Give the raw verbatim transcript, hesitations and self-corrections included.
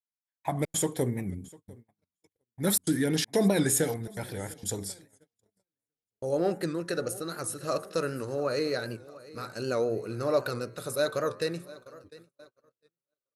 حب نفسه اكتر منه. نفس يعني الشيطان بقى اللي ساقه من الاخر يعني في المسلسل. هو ممكن نقول كده، بس انا حسيتها اكتر ان هو ايه يعني، مع لو ان هو لو كان اتخذ اي قرار تاني